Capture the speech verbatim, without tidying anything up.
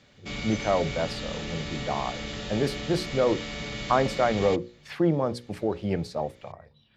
Mikhail Bessa when he died. And this, this note Einstein wrote three months before he himself died.